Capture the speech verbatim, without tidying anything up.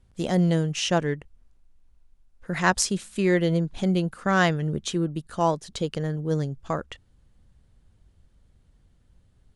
The unknown shuddered. Perhaps he feared an impending crime in which he would be called to take an unwilling part.